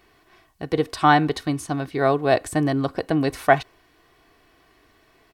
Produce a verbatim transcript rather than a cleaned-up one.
a bit of time between some of your old works and then look at them with fresh